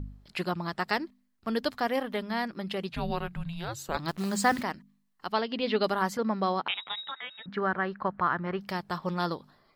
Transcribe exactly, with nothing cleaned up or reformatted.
Juga mengatakan, menutup karir dengan menjadi juara dunia sangat mengesankan. Apalagi dia juga berhasil membawa juarai Copa America tahun lalu.